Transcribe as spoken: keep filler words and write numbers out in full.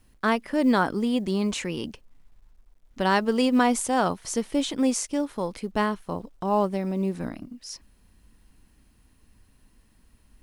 I could not lead the intrigue, but I believe myself sufficiently skillful to baffle all their maneuverings.